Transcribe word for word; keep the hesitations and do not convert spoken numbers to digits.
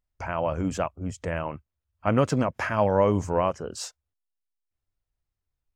power, who's up, who's down. I'm not talking about power over others.